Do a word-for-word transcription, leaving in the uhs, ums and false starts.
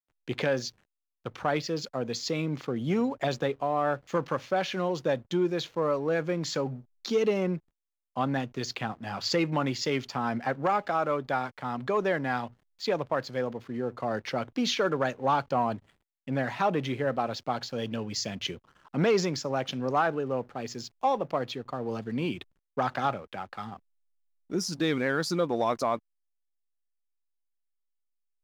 because the prices are the same for you as they are for professionals that do this for a living. So get in on that discount now. Save money, save time at rock auto dot com. Go there now. See all the parts available for your car or truck. Be sure to write Locked On in there. How did you hear about us box so they know we sent you? Amazing selection, reliably low prices, all the parts your car will ever need. rock auto dot com. This is David Harrison of the Locked On